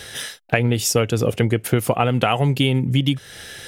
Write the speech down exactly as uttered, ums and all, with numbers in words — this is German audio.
Eigentlich sollte es auf dem Gipfel vor allem darum gehen, wie die